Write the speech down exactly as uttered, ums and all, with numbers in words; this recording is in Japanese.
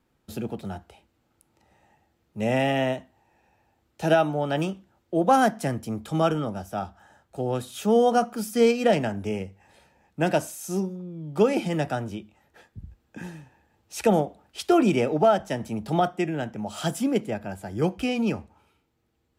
することになって。ねえ。ただもう何おばあちゃん家に泊まるのがさ、こう、小学生以来なんで、なんかすっごい変な感じ。しかも、一人でおばあちゃん家に泊まってるなんてもう初めてやからさ、余計によ。